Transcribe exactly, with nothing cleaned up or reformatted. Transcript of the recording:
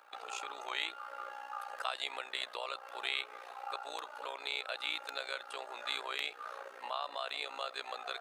शुरू हुई। काजी मंडी, दौलतपुरी, कपूर कलोनी, अजीत नगर चों हुंदी हुई माँ मारी अम्मा दे मंदिर